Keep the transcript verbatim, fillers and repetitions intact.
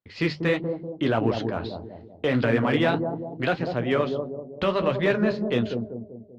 existe y la buscas. En Radio María, gracias a Dios, todos los viernes en su